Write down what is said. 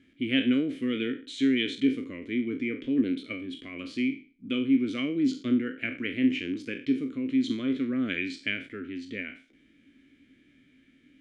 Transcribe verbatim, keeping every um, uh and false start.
He had no further serious difficulty with the opponents of his policy, though he was always under apprehensions that difficulties might arise after his death.